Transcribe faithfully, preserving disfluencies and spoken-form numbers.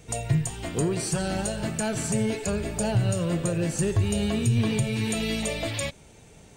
Usaha kasih engkau bersedih.